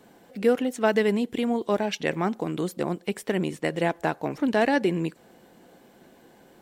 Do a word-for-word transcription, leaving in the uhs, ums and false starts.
Görlitz va deveni primul oraș german condus de un extremist de dreapta. Confruntarea din mic